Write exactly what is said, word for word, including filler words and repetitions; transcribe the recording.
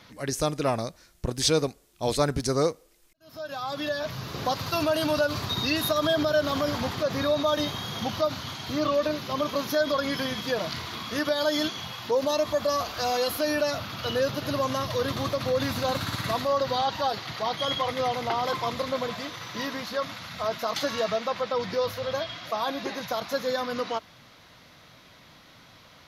അടിസ്ഥാനത്തിലാണ് പ്രതിഷേധം അവസാനിപ്പിച്ചത്. രാവിലെ പത്ത് മണി മുതൽ ഈ സമയം വരെ നമ്മൾ മുക്ക തിരുവമ്പാടി മുക്കം ഈ റോഡിൽ നമ്മൾ പ്രതിഷേധം തുടങ്ങിയിട്ടിരിക്കുകയാണ്. ഈ വേളയിൽ ബഹുമാനപ്പെട്ട എസ് ഐയുടെ നേതൃത്വത്തിൽ വന്ന ഒരു കൂട്ടം പോലീസുകാർ നമ്മളോട് വാക്കാൽ വാക്കാൽ പറഞ്ഞതാണ് നാളെ പന്ത്രണ്ട് മണിക്ക് ഈ വിഷയം ചർച്ച ചെയ്യാം, ബന്ധപ്പെട്ട ഉദ്യോഗസ്ഥരുടെ സാന്നിധ്യത്തിൽ ചർച്ച ചെയ്യാമെന്ന്